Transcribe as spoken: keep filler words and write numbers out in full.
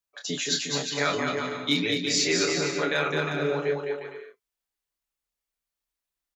Арктическим океаном или Северным полярным морем.